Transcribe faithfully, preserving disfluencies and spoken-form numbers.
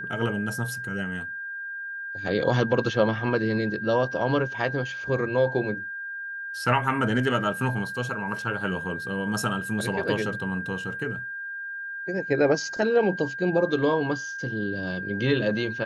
اغلب الناس نفس الكلام يعني. حقيقة واحد برضه شبه محمد هنيدي دوت، عمري في حياتي ما اشوف غير ان هو كوميدي. الصراحه محمد هنيدي بعد ألفين وخمستاشر ما عملش حاجه حلوه خالص، او مثلا كده ألفين وسبعتاشر كده تمنتاشر كده. كده كده بس خلينا متفقين برضه اللي هو ممثل آه، من الجيل القديم.